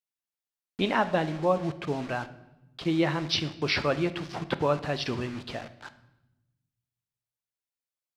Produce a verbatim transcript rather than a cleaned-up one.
این اولین بار بود تو عمرم که یه همچین خوشحالی تو فوتبال تجربه میکردم.